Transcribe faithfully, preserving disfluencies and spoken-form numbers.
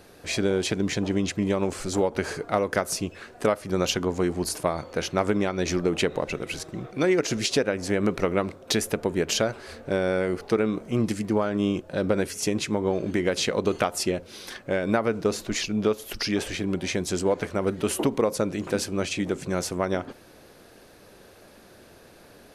siedemdziesiąt dziewięć milionów złotych alokacji trafi do naszego województwa też na wymianę źródeł ciepła przede wszystkim. No i oczywiście realizujemy program Czyste Powietrze, w którym indywidualni beneficjenci mogą ubiegać się o dotacje nawet do stu trzydziestu siedmiu tysięcy złotych, nawet do stu procent intensywności dofinansowania.